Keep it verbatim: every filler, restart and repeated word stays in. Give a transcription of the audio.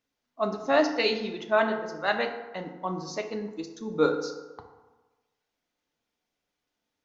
On the first day he returned as a rabbit and on the second with two birds.